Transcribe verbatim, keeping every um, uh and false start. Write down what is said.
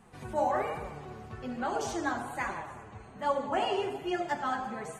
Fourth, emotional self. The way you feel about yourself.